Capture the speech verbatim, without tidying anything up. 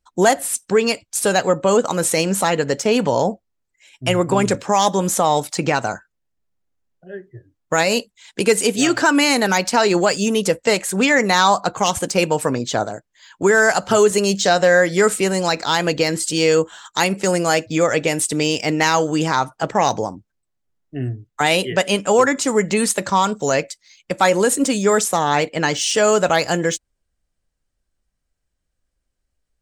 let's bring it so that we're both on the same side of the table and mm-hmm. we're going to problem solve together. Okay. Right? Because if yeah. you come in and I tell you what you need to fix, we are now across the table from each other. We're opposing each other. You're feeling like I'm against you. I'm feeling like you're against me. And now we have a problem. Mm. Right? Yeah. But in order to reduce the conflict, if I listen to your side and I show that I understand